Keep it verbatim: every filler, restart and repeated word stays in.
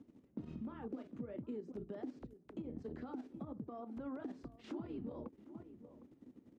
My white bread is the best. It's a cut above the rest. Schwebel.